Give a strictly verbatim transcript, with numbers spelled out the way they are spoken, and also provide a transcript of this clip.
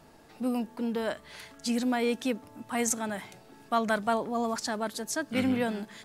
Бүгінгі күнді жыйырма эки пайыз ғана балдар балабақшаға барып жатса, бир миллион